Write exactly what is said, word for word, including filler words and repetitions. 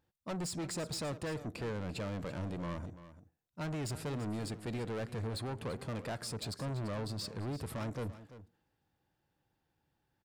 On this week's episode, Derek and Kieran are joined by Andy Morahan. Andy is a film and music video director who has worked with iconic acts such as Guns N' Roses, Aretha Franklin,